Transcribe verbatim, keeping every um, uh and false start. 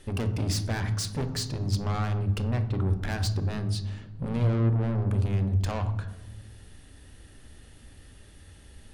To get these facts fixed in his mind and connected with past events when the old woman began to talk.